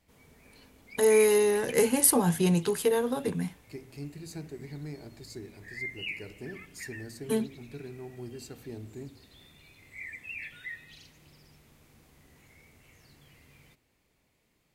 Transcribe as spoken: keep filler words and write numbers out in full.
Eh, es eso más bien. ¿Y tú, Gerardo? Dime. Qué, qué interesante, déjame, antes de, antes de platicarte, se me hace un, Mm, un terreno muy desafiante.